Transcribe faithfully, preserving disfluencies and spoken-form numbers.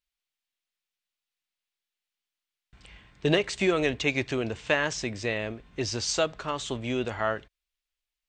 The next view I'm going to take you through in the FAST exam is the subcostal view of the heart